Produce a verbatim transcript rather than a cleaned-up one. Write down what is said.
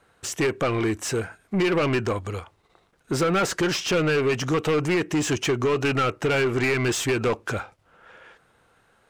Stjepan Lice, mir vam i dobro. Za nas kršćane već gotovo dvije tisuće godina traje vrijeme svjedoka.